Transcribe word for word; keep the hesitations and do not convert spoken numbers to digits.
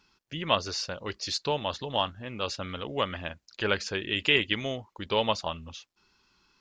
Viimasesse otsis Toomas Luman enda asemele uue mehe, kelleks sai ei keegi muu kui Toomas Annus.